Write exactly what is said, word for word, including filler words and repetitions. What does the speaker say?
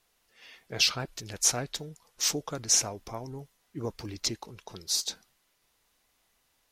Er schreibt in der Zeitung "Folha de São Paulo" über Politik und Kunst.